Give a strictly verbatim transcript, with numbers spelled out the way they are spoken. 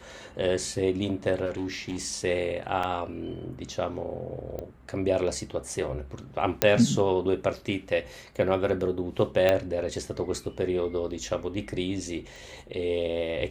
eh, se l'Inter riuscisse a mh, diciamo cambiare la situazione. Pur- Han perso due partite che non avrebbero dovuto perdere, c'è stato questo periodo diciamo di crisi e